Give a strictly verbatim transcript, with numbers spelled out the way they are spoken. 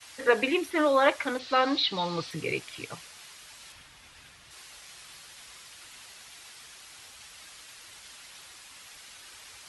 Mesela bilimsel olarak kanıtlanmış mı olması gerekiyor?